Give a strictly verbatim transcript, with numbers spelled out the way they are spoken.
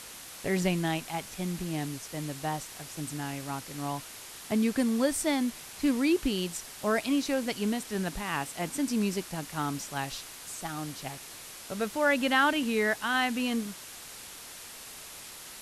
Thursday night at ten p.m. to spend the best of Cincinnati rock and roll. And you can listen to repeats or any shows that you missed in the past at cincymusic.com slash soundcheck. But before I get out of here, I being